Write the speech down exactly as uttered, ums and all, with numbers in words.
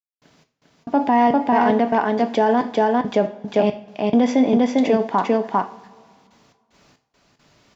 Papaya, Papaya under under Jalan Jalan Jab Jab Anderson Anderson Trail Park Trail Park